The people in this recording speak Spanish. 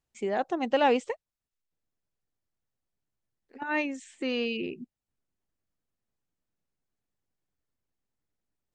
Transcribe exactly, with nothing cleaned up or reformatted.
¿Complicidad también te la viste? Ay, sí.